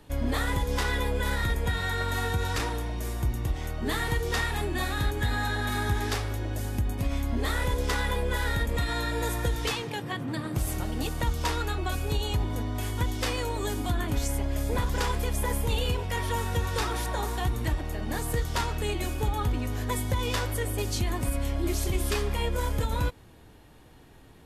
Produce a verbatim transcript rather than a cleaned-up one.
Сейчас лишь слезинкой в ладони.